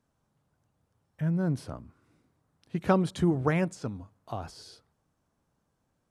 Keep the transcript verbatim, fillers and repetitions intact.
and then some. He comes to ransom us.